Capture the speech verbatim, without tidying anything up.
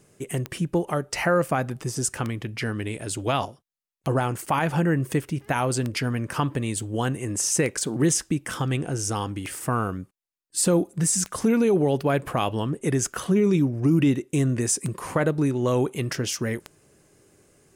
and people are terrified that this is coming to Germany as well. Around five hundred fifty thousand German companies, one in six, risk becoming a zombie firm. So this is clearly a worldwide problem. It is clearly rooted in this incredibly low interest rate.